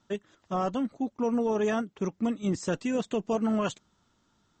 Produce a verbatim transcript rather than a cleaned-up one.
Adam hukuklarını koruyan Türkmen İnisiyativ toparının başlığı